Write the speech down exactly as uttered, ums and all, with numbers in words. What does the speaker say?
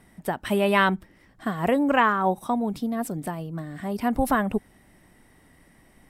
จะพยายามหาเรื่องราวข้อมูลที่น่าสนใจมาให้ท่านผู้ฟังทุก